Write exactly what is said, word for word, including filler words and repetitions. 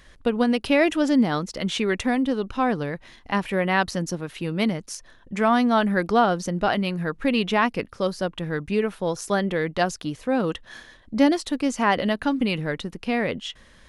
But when the carriage was announced and she returned to the parlor, after an absence of a few minutes, drawing on her gloves and buttoning her pretty jacket close up to her beautiful, slender, dusky throat, Dennis took his hat and accompanied her to the carriage.